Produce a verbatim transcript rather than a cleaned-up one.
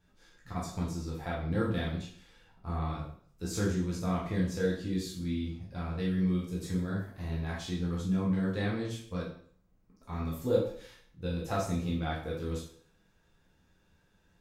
consequences of having nerve damage. Uh, the surgery was done up here in Syracuse. We uh, they removed the tumor, and actually there was no nerve damage, but on the flip, the testing came back that there was